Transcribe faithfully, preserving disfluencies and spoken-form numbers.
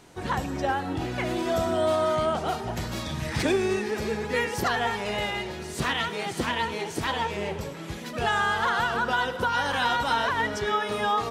단장해요. 그댈 사랑해 사랑해 사랑해 사랑해 나만 바라봐줘요.